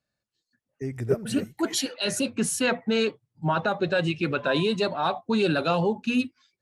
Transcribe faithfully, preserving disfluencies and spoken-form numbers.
एकदम मुझे सही कही। कुछ ऐसे किस्से अपने माता-पिता जी के बताइए जब आपको ये लगा हो कि